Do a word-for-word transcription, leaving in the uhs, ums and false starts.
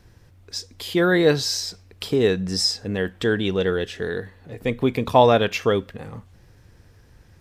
curious kids and their dirty literature. I think we can call that a trope now.